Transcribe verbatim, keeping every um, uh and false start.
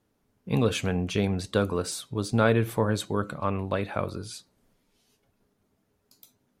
Englishman James Douglas was knighted for his work on lighthouses.